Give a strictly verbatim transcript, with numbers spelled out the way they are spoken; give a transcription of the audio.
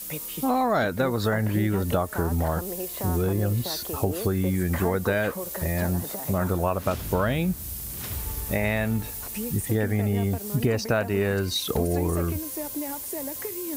Alright, that was our interview with Doctor Mark Williams. Hopefully you enjoyed that and learned a lot about the brain. And if you have any guest ideas or